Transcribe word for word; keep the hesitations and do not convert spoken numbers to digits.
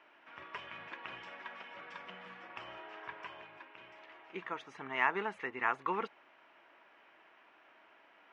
I kao što sam najavila, sledi razgovor